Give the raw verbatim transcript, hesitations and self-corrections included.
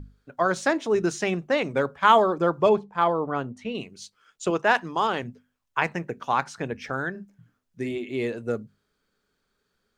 are essentially the same thing. They're power. They're both power run teams. So with that in mind, I think the clock's going to churn. The the